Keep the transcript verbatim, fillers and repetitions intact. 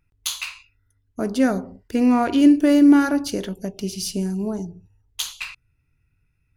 Ojok, pi ngö in pe imarö cito ka tic i ceng angwen?